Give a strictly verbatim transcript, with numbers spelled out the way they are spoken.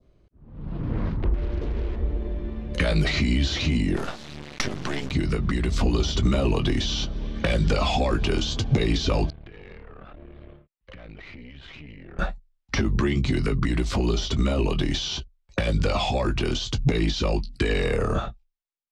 And he's here to bring you the beautifulest melodies and the hardest bass out there. And he's here to bring you the beautifulest melodies and the hardest bass out there.